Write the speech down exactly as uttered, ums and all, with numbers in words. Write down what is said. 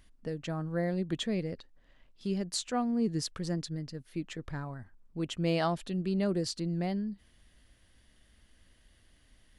Though John rarely betrayed it, he had strongly this presentiment of future power, which may often be noticed in men